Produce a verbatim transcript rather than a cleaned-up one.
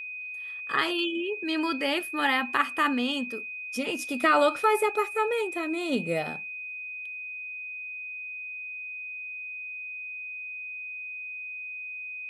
Aí me mudei, fui morar em apartamento. Gente, que calor que fazia apartamento, amiga.